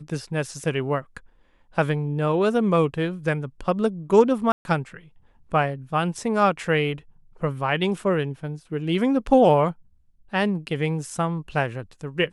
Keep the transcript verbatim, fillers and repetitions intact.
this necessary work, having no other motive than the public good of my country, by advancing our trade, providing for infants, relieving the poor, and giving some pleasure to the rich.